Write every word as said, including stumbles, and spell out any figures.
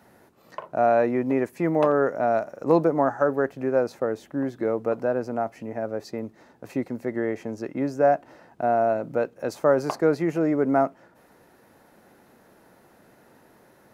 Uh, you'd need a few more, uh, a little bit more hardware to do that as far as screws go, but that is an option you have. I've seen a few configurations that use that. Uh, but as far as this goes, usually you would mount